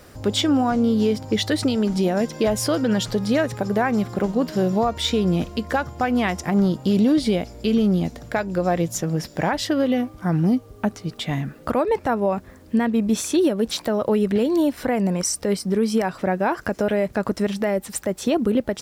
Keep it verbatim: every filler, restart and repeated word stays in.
почему они есть и что с ними делать, и особенно, что делать, когда они в кругу твоего общения, и как понять, они иллюзия или нет. Как говорится, вы спрашивали, а мы отвечаем. Кроме того, на би би си я вычитала о явлении frenemies, то есть друзьях-врагах, которые, как утверждается в статье, были почти